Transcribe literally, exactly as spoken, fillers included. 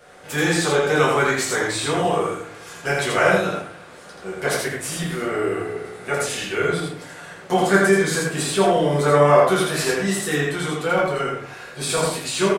T serait-elle en voie d'extinction euh, naturelle, euh, perspective euh, vertigineuse? Pour traiter de cette question, nous allons avoir deux spécialistes et deux auteurs de, de science-fiction.